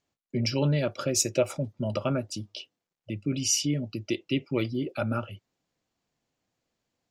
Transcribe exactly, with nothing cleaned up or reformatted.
Une journée après cet affrontement dramatique, des policiers ont été déployés à Maré.